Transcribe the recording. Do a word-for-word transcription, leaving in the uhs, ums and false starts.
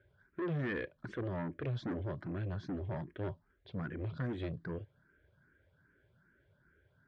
で、その、プラスの方とマイナスの方と、つまり魔界人と、